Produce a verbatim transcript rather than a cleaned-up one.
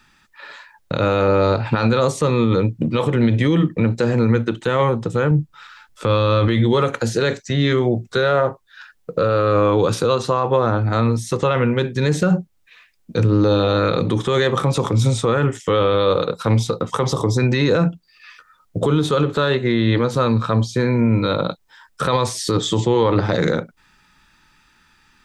آه، احنا عندنا اصلا بناخد المديول ونمتحن المد بتاعه، انت فاهم. فبيجيبوا لك اسئله كتير وبتاع. آه، واسئله صعبه. يعني انا لسه طالع من المد نسا. ال- الدكتوره جايبه خمسة وخمسين سؤال في خمسة في خمسة وخمسين دقيقه. وكل سؤال بتاعي يجي مثلا خمسين، آه، خمس سطور ولا حاجه.